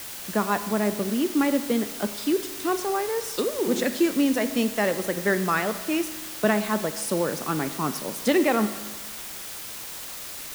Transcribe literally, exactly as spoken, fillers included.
got what I believe might have been acute tonsillitis. Ooh. Which acute means I think that it was like a very mild case, but I had like sores on my tonsils. Didn't get them